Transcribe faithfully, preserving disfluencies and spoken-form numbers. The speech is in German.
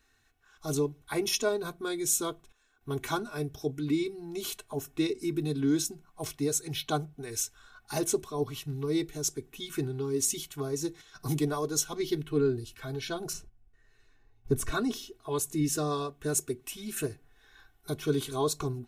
Also Einstein hat mal gesagt, man kann ein Problem nicht auf der Ebene lösen, auf der es entstanden ist. Also brauche ich eine neue Perspektive, eine neue Sichtweise und genau das habe ich im Tunnel nicht, keine Chance. Jetzt kann ich aus dieser Perspektive natürlich rauskommen.